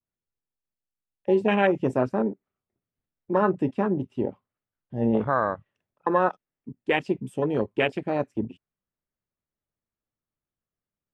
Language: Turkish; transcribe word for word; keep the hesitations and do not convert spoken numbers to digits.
Ejderhayı kesersen mantıken bitiyor. Hani Ha. ama gerçek bir sonu yok. Gerçek hayat gibi.